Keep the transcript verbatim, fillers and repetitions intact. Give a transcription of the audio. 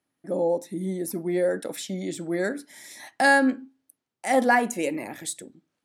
God, he is weird of she is weird. Um, het leidt weer nergens toe.